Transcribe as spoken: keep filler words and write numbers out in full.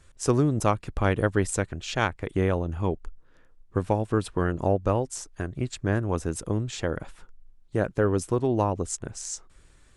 Saloons occupied every second shack at Yale and Hope. Revolvers were in all belts, and each man was his own sheriff. Yet there was little lawlessness.